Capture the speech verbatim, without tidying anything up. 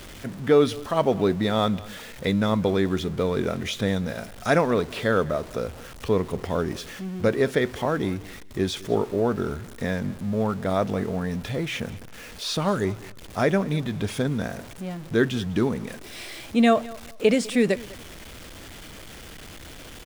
It goes probably beyond a non-believer's ability to understand that. I don't really care about the political parties. Mm-hmm. But if a party is for order and more godly orientation, sorry, I don't need to defend that. Yeah. They're just doing it. You know, it is true that